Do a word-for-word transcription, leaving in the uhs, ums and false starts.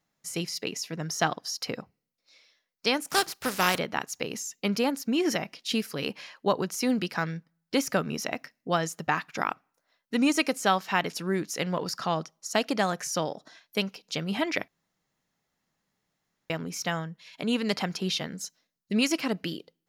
safe space for themselves too. Dance clubs provided that space, and dance music, chiefly, what would soon become disco music, was the backdrop. The music itself had its roots in what was called psychedelic soul. Think Jimi Hendrix, Family Stone, and even The Temptations. The music had a beat,